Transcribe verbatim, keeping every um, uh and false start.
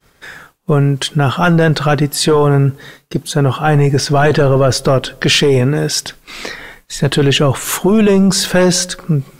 Und nach anderen Traditionen gibt es ja noch einiges weitere, was dort geschehen ist. Es ist natürlich auch Frühlingsfest.